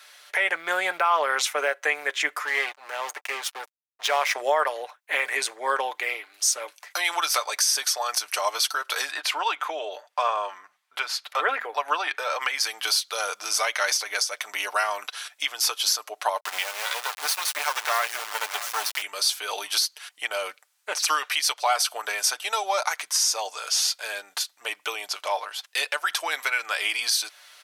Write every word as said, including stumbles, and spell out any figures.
paid a million dollars for that thing that you create, and that was the case with Josh Wardle and his Wordle game. So I mean, what is that, like six lines of JavaScript? It, it's really cool. Um, just uh, really cool, really uh, amazing. Just uh, the zeitgeist, I guess, that can be around even such a simple property. I mean, this must be how the guy who invented the Frisbee must feel. He just, you know, threw a piece of plastic one day and said, "You know what? I could sell this," and made billions of dollars. It, every toy invented in the eighties